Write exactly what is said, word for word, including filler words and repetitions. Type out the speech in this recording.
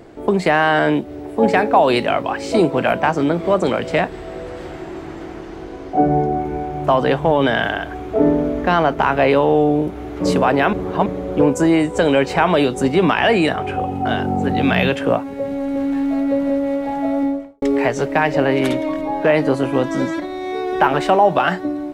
风险风险高一点吧，辛苦点，但是能多挣点钱。到最后呢，干了大概有七八年，好用自己挣点钱嘛，又自己买了一辆车，嗯，自己买个车，开始干起来，个人就是说，当个小老板。